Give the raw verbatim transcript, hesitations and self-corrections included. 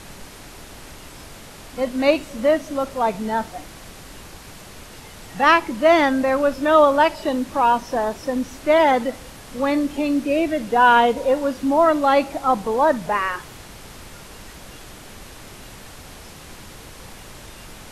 It makes this look like nothing. Back then, there was no election process. Instead, when King David died, it was more like a bloodbath.